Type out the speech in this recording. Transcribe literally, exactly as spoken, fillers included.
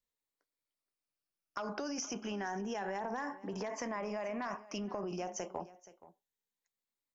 Autodiziplina handia behar da bilatzen ari garena tinko bilatzeko.